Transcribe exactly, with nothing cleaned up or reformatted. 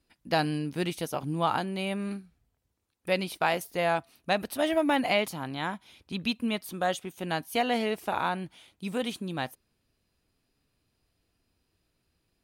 dann würde ich das auch nur annehmen, wenn ich weiß, der, weil zum Beispiel bei meinen Eltern, ja, die bieten mir zum Beispiel finanzielle Hilfe an, die würde ich niemals